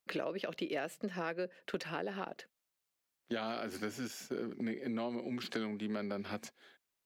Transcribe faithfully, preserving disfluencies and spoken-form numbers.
glaube ich, auch die ersten Tage total hart. Ja, also das ist eine enorme Umstellung, die man dann hat.